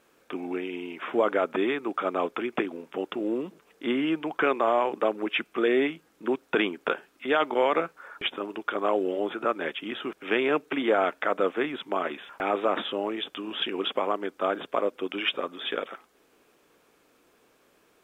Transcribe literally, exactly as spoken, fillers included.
em Full H D no canal trinta e um ponto um e no canal da Multiplay no trinta. E agora estamos no canal onze da N E T. Isso vem ampliar cada vez mais as ações dos senhores parlamentares para todo o estado do Ceará.